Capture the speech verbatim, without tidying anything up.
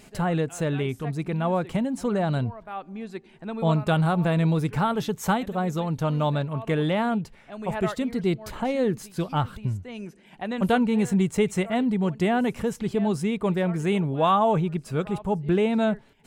Teile zerlegt, um sie genauer kennenzulernen. Und dann haben wir eine musikalische Zeitreise unternommen und gelernt, auf bestimmte Details zu achten. Und dann ging es in die C C M, die moderne christliche Musik, und wir haben gesehen, wow, hier gibt es wirklich Probleme.